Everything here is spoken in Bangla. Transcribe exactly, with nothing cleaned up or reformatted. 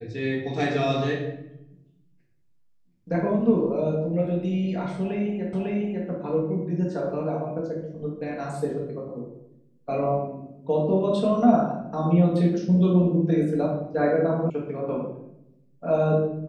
যে কোথায় যাওয়া যায়? দেখো বন্ধু, আহ, তোমরা যদি আসলেই আসলেই একটা ভালো ট্যুর দিতে চাও তাহলে আমার কাছে একটা সুন্দর প্ল্যান আছে, সত্যি কথা বলতে। কারণ গত বছর না, আমি হচ্ছে একটু সুন্দরবন ঘুরতে গেছিলাম। জায়গাটা আমার সত্যি কথা বলতে।